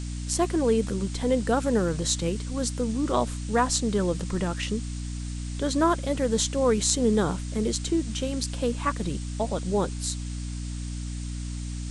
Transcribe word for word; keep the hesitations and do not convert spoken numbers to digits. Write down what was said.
Secondly, the lieutenant governor of the state, who is the Rudolph Rassendyll of the production, does not enter the story soon enough and is too James K. Hackety all at once.